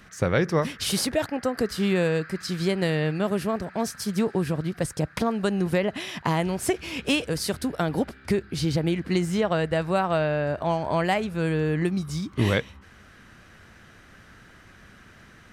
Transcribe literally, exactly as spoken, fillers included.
Ça va et toi ? Je suis super content que tu, euh, que tu viennes euh, me rejoindre en studio aujourd'hui parce qu'il y a plein de bonnes nouvelles à annoncer et euh, surtout un groupe que j'ai jamais eu le plaisir euh, d'avoir euh, en, en live euh, le midi. Ouais.